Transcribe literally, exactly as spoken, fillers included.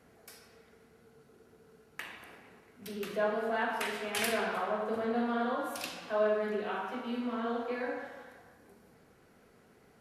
The double flaps are standard on all of the window models. However, the OptiView model here